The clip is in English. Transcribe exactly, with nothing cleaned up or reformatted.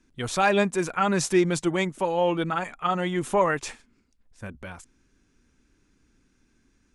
"Your silence is honesty, Mister Wingfold, and I honor you for it," said Beth.